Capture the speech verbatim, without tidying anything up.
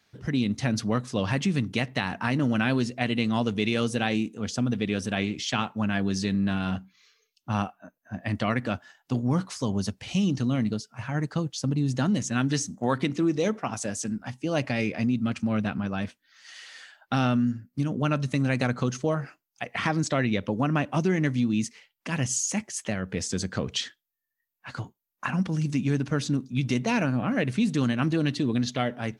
pretty intense workflow. How'd you even get that? I know when I was editing all the videos that I, or some of the videos that I shot when I was in uh, uh, Antarctica, the workflow was a pain to learn. He goes, I hired a coach, somebody who's done this, and I'm just working through their process. And I feel like I, I need much more of that in my life. Um, you know, one other thing that I got a coach for, I haven't started yet, but one of my other interviewees got a sex therapist as a coach. I go, I don't believe that you're the person who you did that. I go, all right, if he's doing it, I'm doing it too. We're going to start, I